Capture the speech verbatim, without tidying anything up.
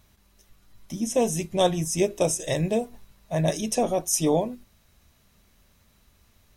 Dieser signalisiert das Ende einer Iteration.